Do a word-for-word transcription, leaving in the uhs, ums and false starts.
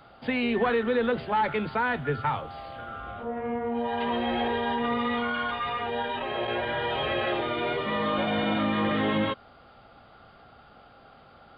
See what it really looks like inside this house.